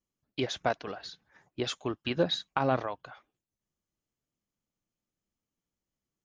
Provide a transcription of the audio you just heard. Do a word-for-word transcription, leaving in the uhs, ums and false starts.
i espàtules, i esculpides a la roca.